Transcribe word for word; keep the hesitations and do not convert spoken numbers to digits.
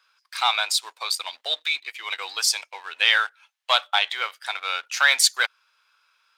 comments were posted on Boltbeat if you want to go listen over there. But I do have kind of a transcript